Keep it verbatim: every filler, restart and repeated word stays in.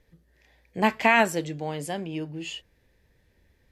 Na casa de bons amigos,